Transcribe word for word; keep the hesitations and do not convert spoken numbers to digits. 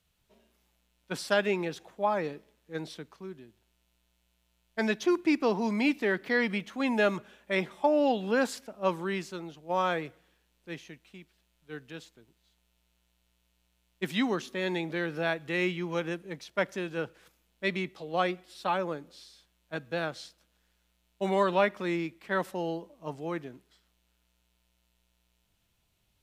The setting is quiet and secluded. And the two people who meet there carry between them a whole list of reasons why they should keep their distance. If you were standing there that day, you would have expected a maybe polite silence at best, or more likely careful avoidance.